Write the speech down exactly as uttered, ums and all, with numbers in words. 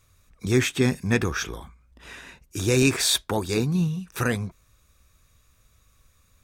Ještě nedošlo. Jejich spojení, Frank?